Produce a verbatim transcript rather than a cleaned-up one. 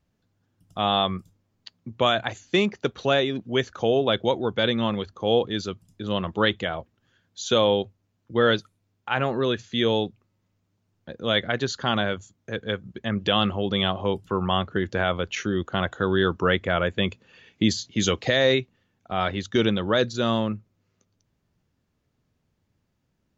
Um, but I think the play with Cole, like what we're betting on with Cole, is a is on a breakout. So whereas I don't really feel like I just kind of have, have, am done holding out hope for Moncrief to have a true kind of career breakout. I think he's he's okay. Uh, he's good in the red zone.